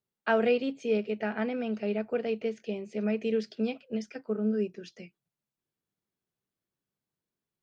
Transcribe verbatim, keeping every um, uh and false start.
Aurreiritziek eta han-hemenka irakur daitezkeen zenbait iruzkinek neskak urrundu dituzte.